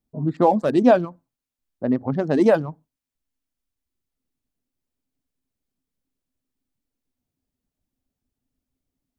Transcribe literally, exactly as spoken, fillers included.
En l'occurrence, ça dégage, hein. L'année prochaine, ça dégage, hein.